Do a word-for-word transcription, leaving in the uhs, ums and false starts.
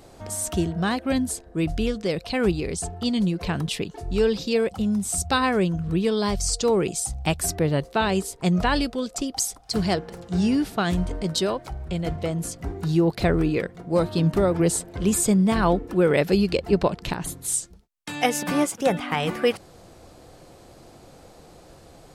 Skilled migrants rebuild their careers in a new country. You'll hear inspiring real-life stories, expert advice, and valuable tips to help you find a job and advance your career. Work in progress. Listen now wherever you get your podcasts. เอส บี เอส 电台推